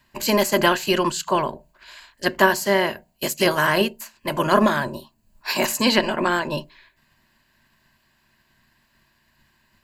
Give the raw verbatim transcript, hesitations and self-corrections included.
Přinese další rum s kolou. Zeptá se, jestli light nebo normální. Jasně, že normální.